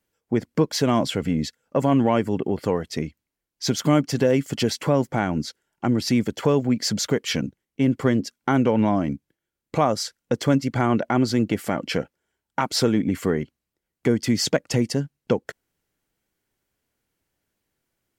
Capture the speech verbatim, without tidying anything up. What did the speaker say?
with books and arts reviews of unrivaled authority. Subscribe today for just twelve pounds and receive a twelve-week subscription in print and online, plus a twenty pounds Amazon gift voucher, absolutely free. Go to spectator dot com.